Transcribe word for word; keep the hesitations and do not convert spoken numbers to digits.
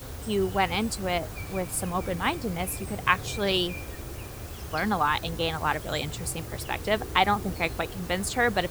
if you went into it with some open-mindedness, you could actually learn a lot and gain a lot of really interesting perspective. I don't think I quite convinced her, but if